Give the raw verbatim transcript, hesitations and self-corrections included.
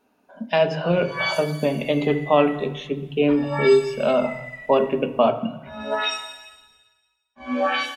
As her husband entered politics, she became his uh, political partner.